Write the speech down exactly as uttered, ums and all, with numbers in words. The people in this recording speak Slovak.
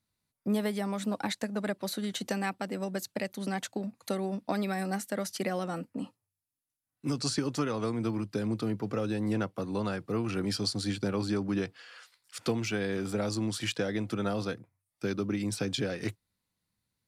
nevedia možno až tak dobre posúdiť, či ten nápad je vôbec pre tú značku, ktorú oni majú na starosti, relevantný. No to si otvorila veľmi dobrú tému, to mi popravde nenapadlo najprv, že myslel som si, že ten rozdiel bude v tom, že zrazu musíš tej agentúre naozaj, to je dobrý insight, že aj